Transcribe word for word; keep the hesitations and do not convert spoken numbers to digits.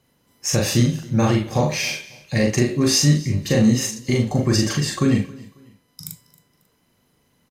Sa fille, Marie Proksch, a été aussi une pianiste et une compositrice connue.